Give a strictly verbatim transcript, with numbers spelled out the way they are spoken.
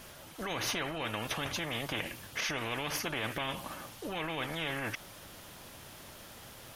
洛谢沃农村居民点是俄罗斯联邦沃罗涅日